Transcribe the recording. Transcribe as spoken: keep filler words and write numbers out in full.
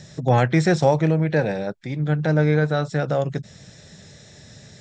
गुवाहाटी से सौ किलोमीटर है, तीन घंटा लगेगा ज्यादा से ज्यादा, और कितना।